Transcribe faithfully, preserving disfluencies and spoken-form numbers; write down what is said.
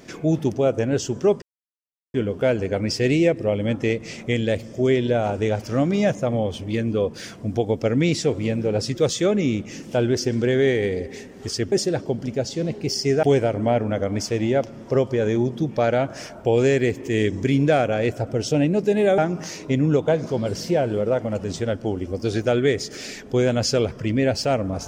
UTU pueda tener su propio local de carnicería, probablemente en la escuela de gastronomía. Estamos viendo un poco permisos, viendo la situación y tal vez en breve se pese las complicaciones que se da, pueda armar una carnicería propia de UTU para poder este, brindar a estas personas y no tener a en un local comercial, ¿verdad?, con atención al público. Entonces tal vez puedan hacer las primeras armas